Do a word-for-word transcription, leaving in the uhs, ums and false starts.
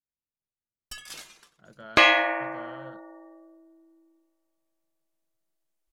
Acá, acá.